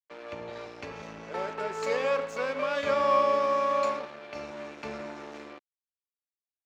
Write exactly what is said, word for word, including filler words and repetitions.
Это сердце мое.